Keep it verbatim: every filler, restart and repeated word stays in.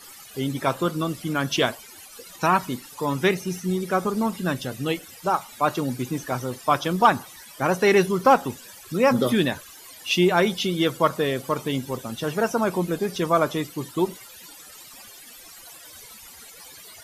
indicatori non-financiari. Trafic, conversii sunt indicatori non-financiari. Noi, da, facem un business ca să facem bani, dar asta e rezultatul, nu e acțiunea. Da. Și aici e foarte, foarte important. Și aș vrea să mai completez ceva la ce ai spus tu.